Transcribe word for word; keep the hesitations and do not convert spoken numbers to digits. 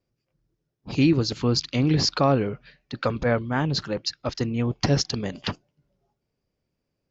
He was the first English scholar to compare manuscripts of the New Testament.